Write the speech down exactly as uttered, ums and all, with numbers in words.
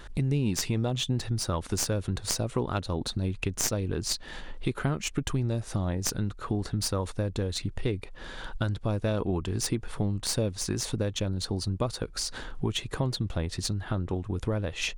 In these, he imagined himself the servant of several adult naked sailors. He crouched between their thighs and called himself their dirty pig, and by their orders he performed services for their genitals and buttocks, which he contemplated and handled with relish.